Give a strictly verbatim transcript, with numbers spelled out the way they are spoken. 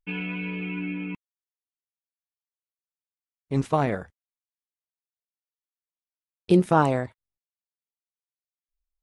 In fire. In fire.